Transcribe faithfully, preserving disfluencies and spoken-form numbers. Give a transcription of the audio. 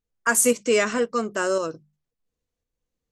asistías al contador.